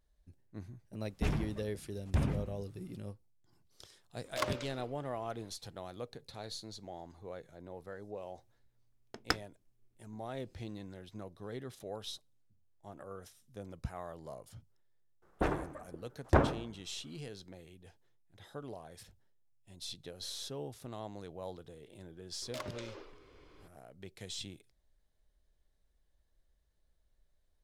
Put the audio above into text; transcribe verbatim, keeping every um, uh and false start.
mm-hmm. and like that you're there for them throughout all of it, you know. I, I again, I want our audience to know. I look at Tyson's mom, who I, I know very well, and in my opinion, there's no greater force on earth than the power of love. And I look at the changes she has made in her life, and she does so phenomenally well today. And it is simply uh, because she